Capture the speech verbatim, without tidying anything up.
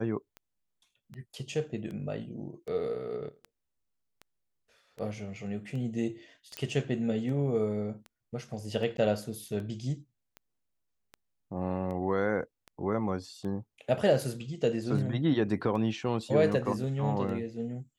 Mayo. Du ketchup et de mayo. Euh... Ah, j'en j'en ai aucune idée. Du ketchup et de mayo, euh, moi je pense direct à la sauce euh, Biggie. Hum, ouais, ouais, moi aussi. Après, la sauce Biggie, t'as des Sauce oignons. Biggie, il y a des cornichons aussi, Ouais, oignons t'as des oignons, cornichons, t'as ouais. des oignons.